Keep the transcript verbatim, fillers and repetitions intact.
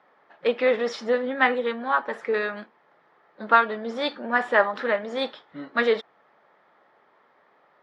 et que je le suis devenue malgré moi, parce que on parle de musique, moi c'est avant tout la musique. Mmh. Moi j'ai